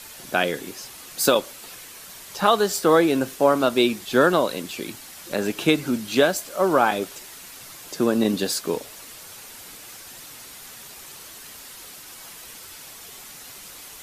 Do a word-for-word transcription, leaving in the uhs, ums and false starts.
diaries. So, tell this story in the form of a journal entry as a kid who just arrived to a ninja school.